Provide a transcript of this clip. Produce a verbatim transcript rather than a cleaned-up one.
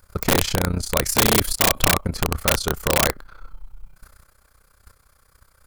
applications. Like, say you've stopped talking to a professor for like